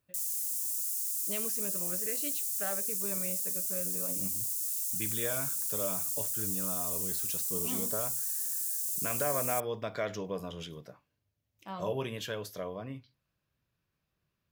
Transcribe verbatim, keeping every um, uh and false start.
nemusíme to vôbec riešiť, práve keď budeme jesť tak, ako jedli oni. Mm-hmm. Biblia, ktorá ovplyvnila, alebo je súčasť tvojho mm. života, nám dáva návod na každú oblasť nášho života. A hovorí niečo aj o stravovaní?